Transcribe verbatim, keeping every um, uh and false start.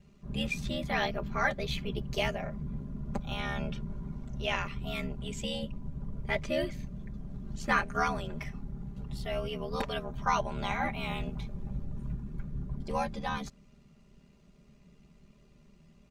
these teeth are like apart, they should be together. And yeah, and you see that tooth? It's not growing. So we have a little bit of a problem there, and the orthodontist